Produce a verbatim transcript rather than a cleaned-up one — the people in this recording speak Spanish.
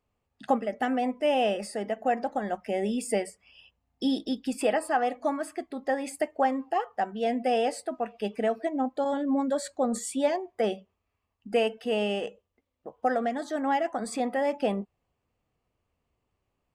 Completamente estoy de acuerdo con lo que dices. Y, y quisiera saber cómo es que tú te diste cuenta también de esto, porque creo que no todo el mundo es consciente de que, por lo menos yo no era consciente de que